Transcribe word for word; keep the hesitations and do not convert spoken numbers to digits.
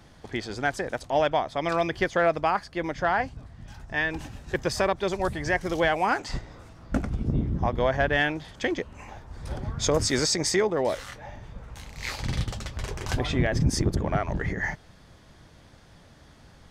pieces, and that's it. That's all I bought. So I'm going to run the kits right out of the box, give them a try, and if the setup doesn't work exactly the way I want, I'll go ahead and change it. So let's see, is this thing sealed or what? Make sure you guys can see what's going on over here.